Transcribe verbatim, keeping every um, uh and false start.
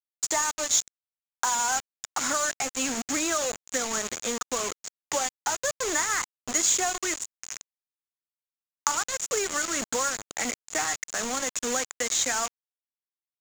established uh, her as a real villain, in quotes. But other than that, this show is honestly really boring, and it's sad because I wanted to like this show.